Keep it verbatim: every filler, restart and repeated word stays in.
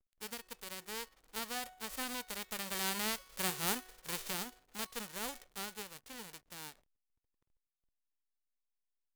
இதற்கு பிறகு அவர் அசாமிய திரைப்படங்களான கிரஹான், ரிஷாங் மற்றும் ரவுட் ஆகியவற்றில் நடித்தார்.